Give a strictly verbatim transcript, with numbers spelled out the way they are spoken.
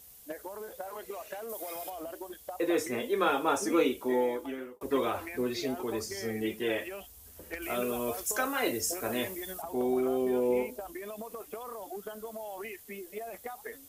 えっとですね、今、まあ、すごいこういろいろことが同時進行で進んでいて、あのふつかまえですかね、こう